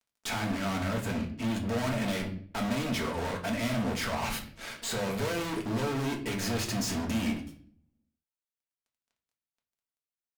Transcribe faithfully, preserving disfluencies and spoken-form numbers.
time here on earth, and he was born in a, a manger or an animal trough. So a very lowly existence indeed.